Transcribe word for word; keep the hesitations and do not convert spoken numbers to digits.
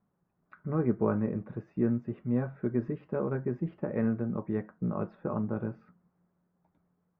Neugeborene interessieren sich mehr für Gesichter oder gesichterähnelnden Objekten als für anderes.